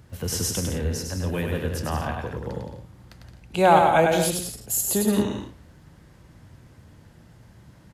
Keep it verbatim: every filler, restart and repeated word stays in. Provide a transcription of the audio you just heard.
the system is and the way that it's not equitable. Yeah, I just, student